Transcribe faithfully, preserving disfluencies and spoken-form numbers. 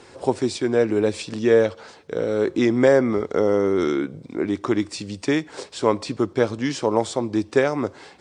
Professionnels de la filière euh, et même euh, les collectivités sont un petit peu perdus sur l'ensemble des termes